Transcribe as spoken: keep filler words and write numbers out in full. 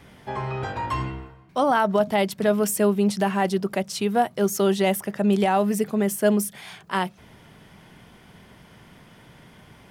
Olá, boa tarde para você, ouvinte da Rádio Educativa. Eu sou Jéssica Camille Alves e começamos a